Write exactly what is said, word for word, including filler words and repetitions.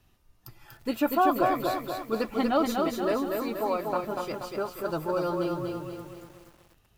The Trafalgars were the penultimate low freeboard battleships built for the Royal Navy.